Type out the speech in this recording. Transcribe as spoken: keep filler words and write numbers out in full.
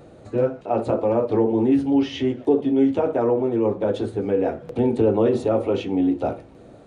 Ați apărat românismul și continuitatea românilor pe aceste meleaguri. Printre noi se află și militari.